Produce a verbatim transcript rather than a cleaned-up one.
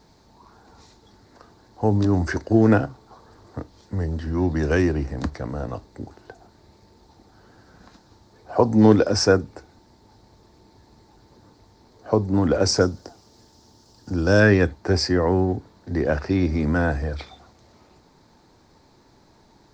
هم ينفقون من جيوب غيرهم كما نقول. حضن الأسد حضن الأسد لا يتسع لأخيه ماهر،